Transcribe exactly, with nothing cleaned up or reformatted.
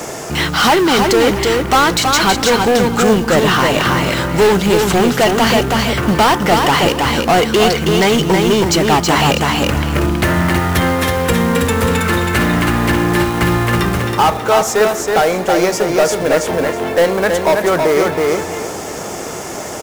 हर mentor पांच छात्रों को ग्रूम कर रहा है। वो उन्हें फोन करता है, बात करता है और एक नई उम्मीद जगाता है। आपका सिर्फ टाइम चाहिए, सिर्फ दस minute, ten minutes of your day